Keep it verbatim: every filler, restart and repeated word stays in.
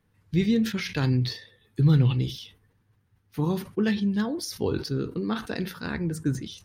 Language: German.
Vivien verstand immer noch nicht, worauf Ulla hinaus wollte, und machte ein fragendes Gesicht.